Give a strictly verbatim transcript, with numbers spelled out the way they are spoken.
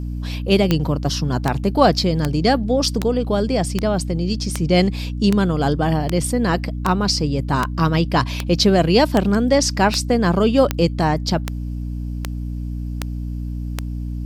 Eraginkortasuna tarteko atsedenaldira bost goleko aldea zirabazten iritsi ziren Imanol Albarezenak hamasei eta hamaika. Etxeberria, Fernandez, Karsten, Arroyo eta Txap